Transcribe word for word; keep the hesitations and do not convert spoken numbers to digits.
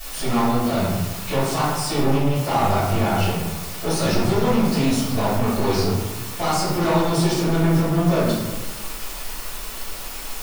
sinal levando, que é o facto de ser limitada a viagem. Ou seja, o valor intrínseco de alguma coisa passa por ela não ser extremamente abundante.